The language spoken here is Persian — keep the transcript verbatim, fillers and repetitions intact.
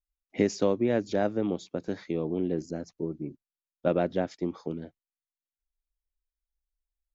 حسابی از جو مثبت خیابون لذت بردیم و بعد رفتیم خونه.